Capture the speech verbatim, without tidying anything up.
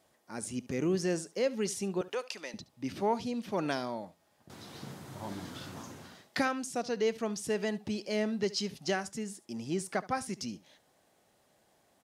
as he peruses every single document before him for now. Come Saturday from seven p m, the Chief Justice, in his capacity